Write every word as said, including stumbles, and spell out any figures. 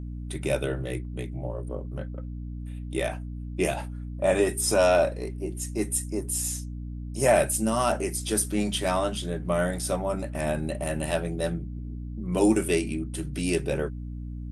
together make make more of a, yeah, yeah. And it's uh it's it's it's yeah, it's not, it's just being challenged and admiring someone and and having them motivate you to be a better